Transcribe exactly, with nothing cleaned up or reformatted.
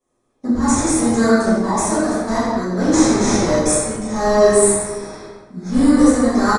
The past is not the best of that relationships because you as an adult